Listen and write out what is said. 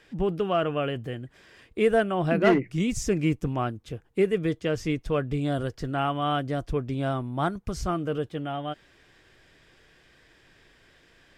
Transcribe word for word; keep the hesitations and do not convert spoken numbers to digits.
ਬੁੱਧਵਾਰ ਵਾਲੇ ਦਿਨ। ਇਹਦਾ ਨਾਂ ਹੈਗਾ ਗੀਤ ਸੰਗੀਤ ਮੰਚ। ਇਹਦੇ ਵਿੱਚ ਅਸੀਂ ਤੁਹਾਡੀਆਂ ਰਚਨਾਵਾਂ ਜਾਂ ਤੁਹਾਡੀਆਂ ਮਨਪਸੰਦ ਰਚਨਾਵਾਂ